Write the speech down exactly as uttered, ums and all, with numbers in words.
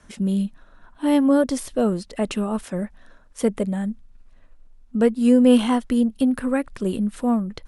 With me, I am well disposed at your offer, said the nun. But you may have been incorrectly informed.